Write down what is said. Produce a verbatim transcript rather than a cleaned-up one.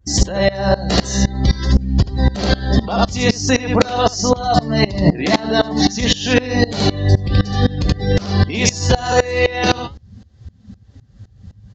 стоят баптисты православные рядом в тиши, и старые